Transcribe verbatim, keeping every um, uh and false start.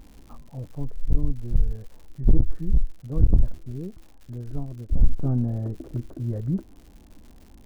en fonction de, du vécu dans le quartier, le genre de personnes qui, qui y habitent.